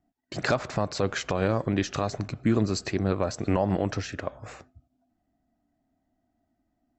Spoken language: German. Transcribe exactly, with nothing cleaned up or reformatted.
Die Kraftfahrzeugsteuer und die Straßengebührensysteme weisen enorme Unterschiede auf.